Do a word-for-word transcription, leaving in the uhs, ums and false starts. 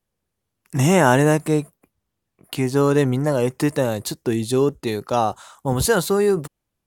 ねえ、あれだけ球場でみんなが言ってたのはちょっと異常っていうか、まあもちろんそういう